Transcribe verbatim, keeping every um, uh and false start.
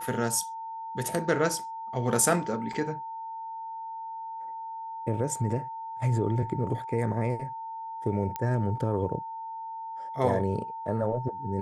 في الرسم؟ بتحب الرسم او رسمت قبل كده؟ الرسم ده عايز اقول لك انه له حكايه معايا في منتهى منتهى الغرابه. اه. يعني انا واحد من